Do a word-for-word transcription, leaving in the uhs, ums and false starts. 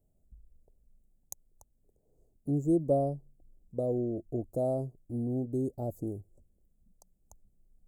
Nzweba bau oka nube afian.